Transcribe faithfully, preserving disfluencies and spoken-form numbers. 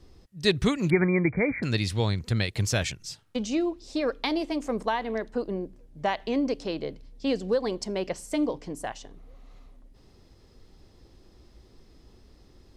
Did Putin give any indication that he's willing to make concessions? Did you hear anything from Vladimir Putin that indicated he is willing to make a single concession?